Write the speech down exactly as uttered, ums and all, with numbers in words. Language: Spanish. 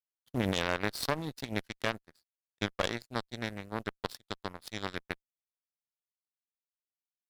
minerales son insignificantes. El país no tiene ningún depósito conocido de petróleo.